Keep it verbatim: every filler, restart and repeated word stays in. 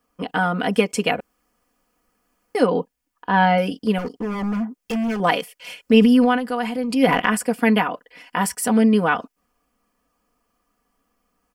um, a get together. Uh, you know, in, in your life, maybe you want to go ahead and do that. Ask a friend out, ask someone new out.